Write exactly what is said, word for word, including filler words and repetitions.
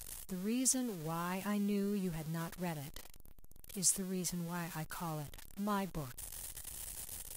The reason why I knew you had not read it is the reason why I call it my book.